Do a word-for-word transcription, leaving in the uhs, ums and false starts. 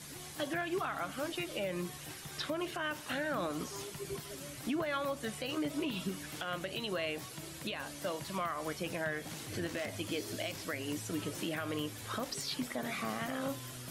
Like, girl, you are one hundred twenty-five pounds. You weigh almost the same as me. Um, but anyway, yeah, so tomorrow we're taking her to the vet to get some x-rays so we can see how many pups she's gonna have.